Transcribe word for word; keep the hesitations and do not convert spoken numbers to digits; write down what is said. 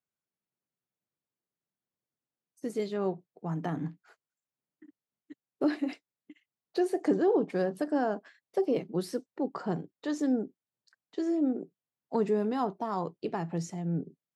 世界就完蛋了。对，就是可是我觉得这个这个也不是不可能，就是就是我觉得没有到一百 percent